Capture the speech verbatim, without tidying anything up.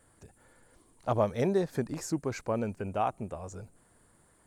Aber am Ende finde ich super spannend, wenn Daten da sind.